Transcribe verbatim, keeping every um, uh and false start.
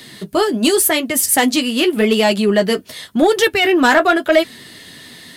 New scientist சஞ்சிகையில் வெளியாகியுள்ளது. மூன்று பேரின் மரபணுக்களை